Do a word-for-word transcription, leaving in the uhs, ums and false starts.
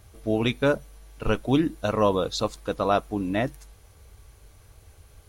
Publica recull arroba softcatalà punt net.